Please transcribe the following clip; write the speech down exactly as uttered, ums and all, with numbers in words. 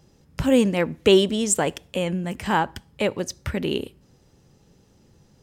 putting their babies like in the cup. It was pretty